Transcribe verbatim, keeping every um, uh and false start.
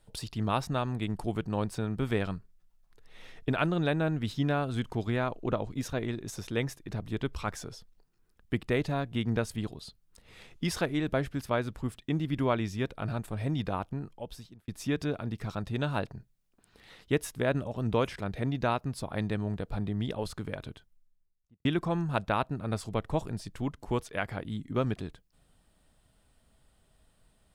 ob sich die Maßnahmen gegen Covid neunzehn bewähren. In anderen Ländern wie China, Südkorea oder auch Israel ist es längst etablierte Praxis. Big Data gegen das Virus. Israel beispielsweise prüft individualisiert anhand von Handydaten, ob sich Infizierte an die Quarantäne halten. Jetzt werden auch in Deutschland Handydaten zur Eindämmung der Pandemie ausgewertet. Die Telekom hat Daten an das Robert-Koch-Institut, kurz R K I, übermittelt.